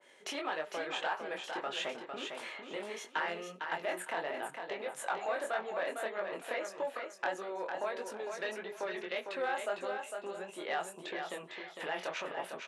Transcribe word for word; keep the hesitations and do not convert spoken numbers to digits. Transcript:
Thema der Folge starten möchte ich dir was schenken, nämlich einen Adventskalender. Den gibt es ab heute bei mir bei Instagram und Facebook, also heute zumindest, wenn du die Folge direkt hörst, ansonsten sind die ersten Türchen vielleicht auch schon offen.